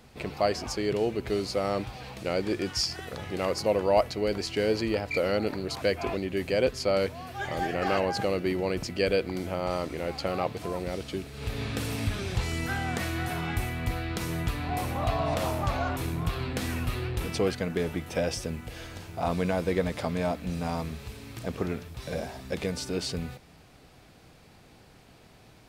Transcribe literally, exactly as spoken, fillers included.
Complacency at all, because um, you know it's you know it's not a right to wear this jersey. You have to earn it and respect it when you do get it. So um, you know no one's going to be wanting to get it and um, you know turn up with the wrong attitude. It's always going to be a big test, and um, we know they're going to come out and um, and put it uh, against us, and